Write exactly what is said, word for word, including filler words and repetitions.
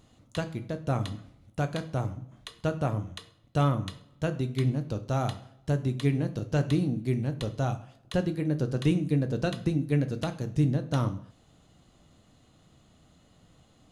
తకిట తాం తకతాం తతాం తాం తదిగిణ తొత తదిగిణ తొత దింగిణ తొత తదిగిణ తొత దింగిణ తొత దింగిణ తొత కదిన తాం